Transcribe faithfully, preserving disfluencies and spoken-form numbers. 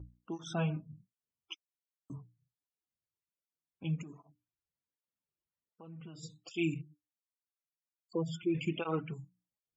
two sine into one plus three cos two theta by two